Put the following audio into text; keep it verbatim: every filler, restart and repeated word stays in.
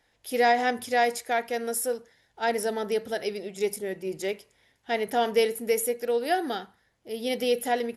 Kirayı hem kiraya çıkarken nasıl aynı zamanda yapılan evin ücretini ödeyecek? Hani tamam devletin destekleri oluyor ama e, yine de yeterli